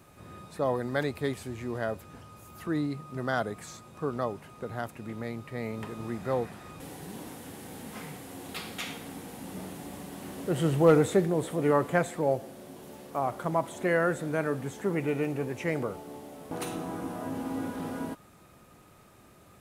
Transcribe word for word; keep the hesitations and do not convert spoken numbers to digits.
So in many cases you have three pneumatics per note that have to be maintained and rebuilt. This is where the signals for the orchestral uh, come upstairs and then are distributed into the chamber.